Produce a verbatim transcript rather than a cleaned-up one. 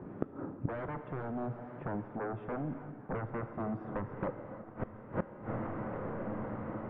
Direct Chinese translation also seems suspect.